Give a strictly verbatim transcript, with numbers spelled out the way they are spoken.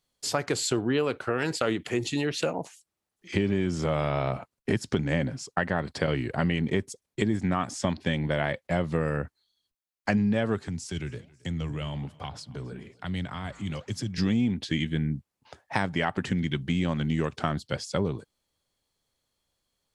It's like a surreal occurrence. Are you pinching yourself? It is, uh, it's bananas. I got to tell you. I mean, it's, it is not something that I ever, I never considered it in the realm of possibility. I mean, I, you know, it's a dream to even have the opportunity to be on the New York Times bestseller list.